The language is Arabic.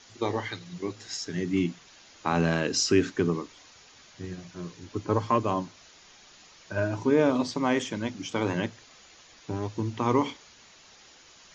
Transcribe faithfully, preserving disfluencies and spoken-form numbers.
كنت أروح الإمارات السنة دي على الصيف كده برضه. هي كنت أروح أقعد عم أخويا أصلا عايش هناك، بيشتغل هناك، فكنت هروح